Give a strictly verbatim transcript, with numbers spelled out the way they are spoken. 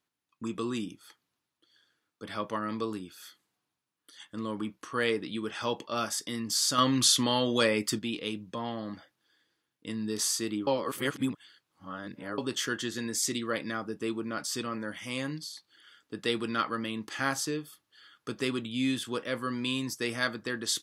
We believe, but help our unbelief. And Lord, we pray that you would help us in some small way to be a balm in this city. Or on all the churches in this city right now, that they would not sit on their hands, that they would not remain passive, but they would use whatever means they have at their disposal